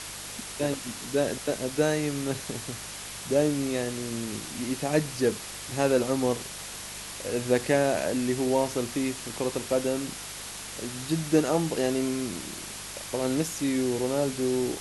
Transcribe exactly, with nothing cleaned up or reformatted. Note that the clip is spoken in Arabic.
دايم دا دا دايم دايم يعني يتعجب هذا العمر، الذكاء اللي هو واصل فيه في كرة القدم جدا. أنظر يعني طبعا ميسي ورونالدو